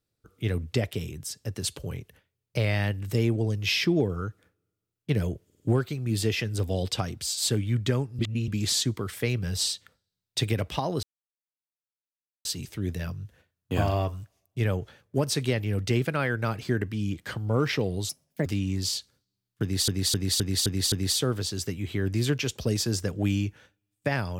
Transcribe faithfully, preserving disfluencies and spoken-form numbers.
you know, decades at this point, and they will ensure, you know, working musicians of all types. So you don't need to be super famous to get a policy through them. Yeah. Um, you know, once again, you know, Dave and I are not here to be commercials for these, for these, for these, for these, for these, for these, for these services that you hear. These are just places that we found